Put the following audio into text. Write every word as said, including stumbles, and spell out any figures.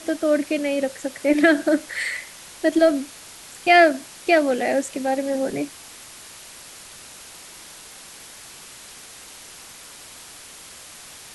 तो तोड़ के नहीं रख सकते ना। मतलब क्या क्या बोला है उसके बारे में बोले।